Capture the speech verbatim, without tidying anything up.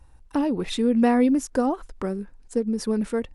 "I wish you would marry Miss Garth, brother," said Miss Winifred.